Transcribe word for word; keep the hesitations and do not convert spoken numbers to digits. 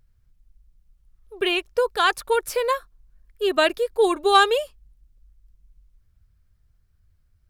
Break তো কাজ করছে না। এবার কী করবো আমি?